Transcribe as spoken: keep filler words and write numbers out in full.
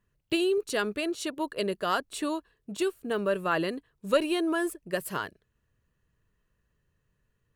Team champion شپُک انعقاد چھُ جُف number والٮ۪ن ؤرۍ یَن منٛز گژھان۔